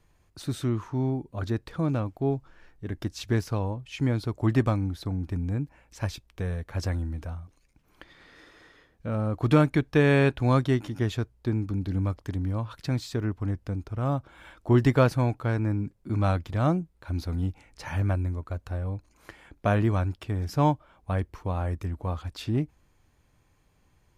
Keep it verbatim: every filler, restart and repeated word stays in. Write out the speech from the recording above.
수술 후 어제 퇴원하고 이렇게 집에서 쉬면서 골디 방송 듣는 사십 대 가장입니다. 어, 고등학교 때 동학에 계셨던 분들 음악 들으며 학창시절을 보냈던 터라 골디가 선곡하는 음악이랑 감성이 잘 맞는 것 같아요. 빨리 완쾌해서 와이프와 아이들과 같이